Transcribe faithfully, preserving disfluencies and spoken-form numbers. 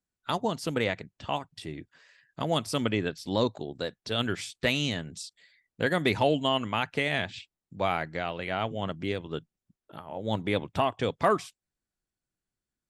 I want somebody I can talk to. I want somebody that's local, that understands. They're going to be holding on to my cash. By golly, I want to be able to, I want to be able to talk to a person.